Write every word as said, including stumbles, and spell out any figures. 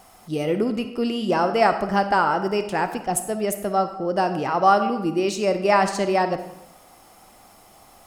ಎರಡೂ ದಿಕ್ಕುಲಿ ಯಾವ್ದೇ ಅಪಘಾತ ಆಗದೆ ಟ್ರಾಫಿಕ್ ಅಸ್ತವ್ಯಸ್ತವಾಗಿ ಹೋದಾಗ ಯಾವಾಗ್ಲೂ ವಿದೇಶಿಯರ್ಗೆ ಆಶ್ಚರ್ಯ ಆಗತ್ತೆ.